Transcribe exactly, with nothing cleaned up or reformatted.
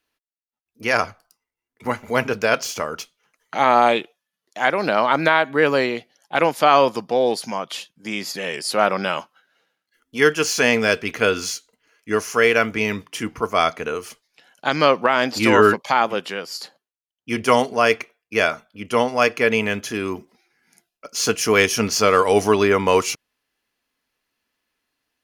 Yeah. When, when did that start? Uh, I don't know. I'm not really, I don't follow the Bulls much these days, so I don't know. You're just saying that because you're afraid I'm being too provocative. I'm a Reinsdorf you're, apologist. You don't like, yeah, you don't like getting into situations that are overly emotional.